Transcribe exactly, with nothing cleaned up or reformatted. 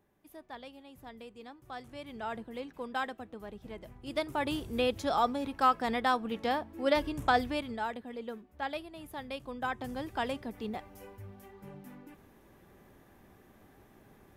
சர்வதேச தலையணை சண்டே தினம் பல்வேறு நாடுகளில் கொண்டாடப்பட்டு வருகிறது. இதன்படி நேற்று அமெரிக்கா, கனடா உள்ளிட்ட உலகின் பல்வேறு நாடுகளிலும் தலையணை சண்டை கொண்டாட்டங்கள் களை கட்டின.